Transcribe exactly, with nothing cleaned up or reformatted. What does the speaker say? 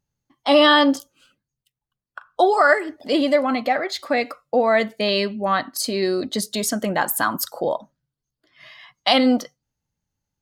And, or they either want to get rich quick or they want to just do something that sounds cool. And